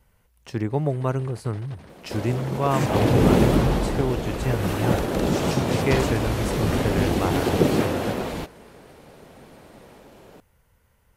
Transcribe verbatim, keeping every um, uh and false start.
줄이고 목마른 것은 줄임과 목마름을 채워주지 않으며 죽게 되는 상태를 말하는 것입니다.